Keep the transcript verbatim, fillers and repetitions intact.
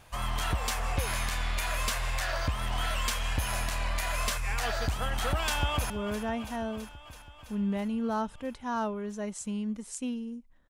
Allison turns around. Word I held, when many loftier towers I seemed to see,